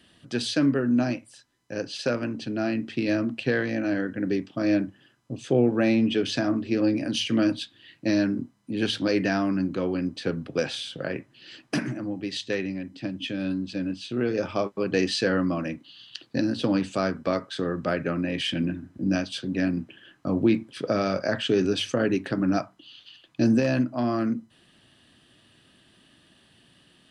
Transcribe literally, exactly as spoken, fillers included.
December ninth at seven to nine p m Carrie and I are going to be playing a full range of sound healing instruments, and you just lay down and go into bliss, right? And we'll be stating intentions, and it's really a holiday ceremony. And it's only five bucks or by donation, and that's, again, a week, uh, actually this Friday coming up. And then on